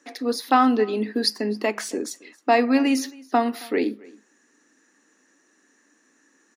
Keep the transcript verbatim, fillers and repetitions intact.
It was founded in Houston, Texas by Willis Pumphrey.